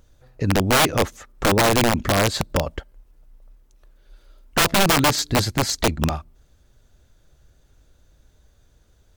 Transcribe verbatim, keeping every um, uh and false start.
in the way of providing employer support. Topping the list is the stigma.